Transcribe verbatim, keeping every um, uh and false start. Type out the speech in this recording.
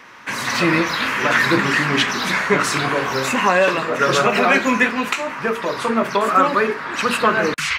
شتيني الله يحفظك ما كاين مشكل. ميرسي بوكو اخويا. صحة يلاه. مرحبا بكم. ندير لكم الفطور؟ دير فطور. صوبنا فطور البيض. شنو تفطر؟